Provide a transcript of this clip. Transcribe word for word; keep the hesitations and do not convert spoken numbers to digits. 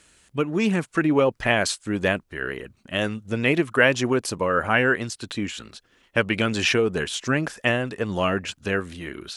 But we have pretty well passed through that period, and the native graduates of our higher institutions have begun to show their strength and enlarge their views.